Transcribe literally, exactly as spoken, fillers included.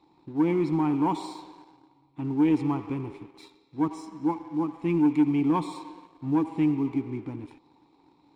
where is my loss and where is my benefit? What's, what, what thing will give me loss and what thing will give me benefit?